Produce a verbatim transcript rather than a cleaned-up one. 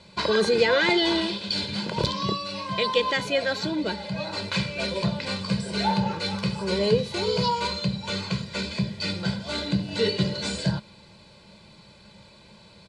¿Cómo se llama el, el que está haciendo zumba? ¿Cómo le dicen?